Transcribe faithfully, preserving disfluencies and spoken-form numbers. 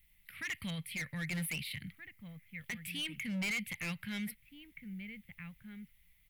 Critical to your organization. Critical to your organization. A team committed to outcomes. A team committed to outcomes